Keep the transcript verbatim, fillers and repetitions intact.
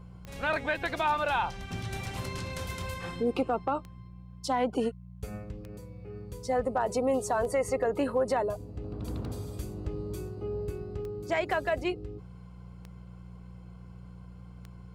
नरक में तक हमरा उनके पापा चाय दी। जल्दबाजी में इंसान से ऐसी गलती हो जाला। जय काका जी।